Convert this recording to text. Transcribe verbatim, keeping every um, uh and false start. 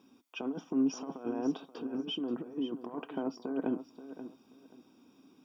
Jonathan Sutherland, television and radio broadcaster and